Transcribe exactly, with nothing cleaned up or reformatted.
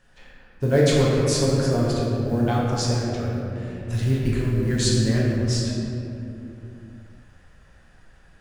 The night's work had so exhausted and worn out the secretary that he had become a mere somnambulist.